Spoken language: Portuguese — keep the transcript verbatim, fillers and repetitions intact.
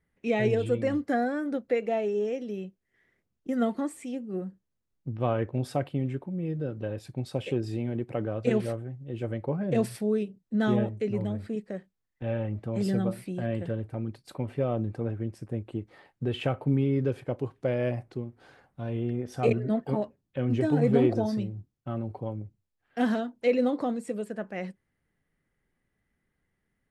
E aí eu tô Tadinho. tentando pegar ele e não consigo. Vai com um saquinho de comida, desce com um sachêzinho ali pra gato, ele Eu, já vem, ele já vem Eu correndo. fui. E Não, aí, ele não não vem. fica. É, então Ele você não vai. É, então fica. ele tá muito desconfiado. Então, de repente, você tem que deixar a comida, ficar por perto. Aí, Ele sabe, não eu- come. é um dia Então, por ele não vez, come. assim. Ah, não come. Aham. Ele não come se você tá perto.